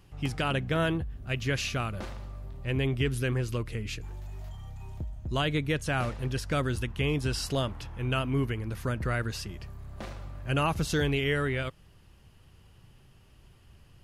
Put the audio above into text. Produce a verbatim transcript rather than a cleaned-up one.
He's got a gun. I just shot him. And then gives them his location. Liga gets out and discovers that Gaines is slumped and not moving in the front driver's seat. An officer in the area